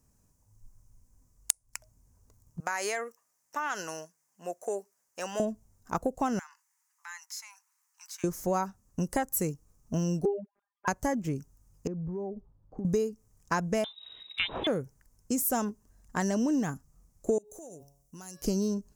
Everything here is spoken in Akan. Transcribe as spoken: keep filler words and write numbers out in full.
Bayer, paanoo, mako, emo, akokɔnam, bankye, nkyirefuwa, nkɛte, ngo, atadwe, eburow, kube, abɛ, ɛhyer, isam, anamuna, kooko, mankanyin.